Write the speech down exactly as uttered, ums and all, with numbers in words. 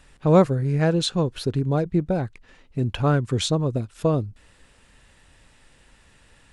However, he had his hopes that he might be back in time for some of that fun.